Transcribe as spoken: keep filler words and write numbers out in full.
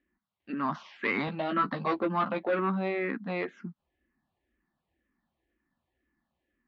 No sé, no, no tengo como recuerdos de, de eso.